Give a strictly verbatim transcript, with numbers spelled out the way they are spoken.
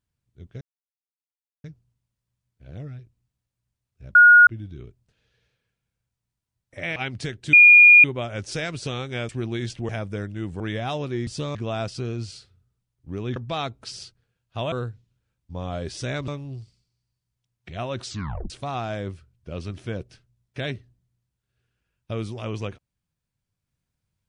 Okay? Okay? All right. Happy to do it. And I'm ticked too about at Samsung as released will have their new reality sunglasses. Really bucks. However, my Samsung Galaxy S five doesn't fit. Okay? I was I was like,